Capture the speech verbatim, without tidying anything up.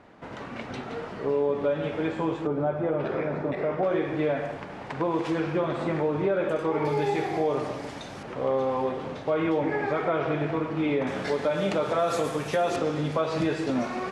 Вот, они присутствовали на Первом Вселенском соборе, где был утвержден символ веры, который мы до сих пор э, вот, поем за каждой литургии. Вот они как раз вот участвовали непосредственно